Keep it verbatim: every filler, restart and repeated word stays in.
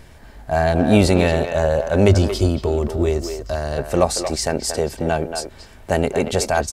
Um, using a, a, a MIDI keyboard with uh, velocity sensitive notes, then it, it just adds